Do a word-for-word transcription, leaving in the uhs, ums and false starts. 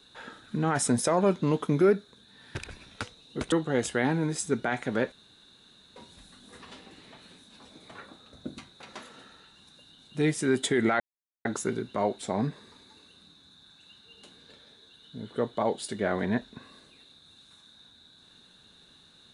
Nice and solid and looking good. We've drill press round, and this is the back of it. These are the two lugs that it bolts on. We've got bolts to go in it.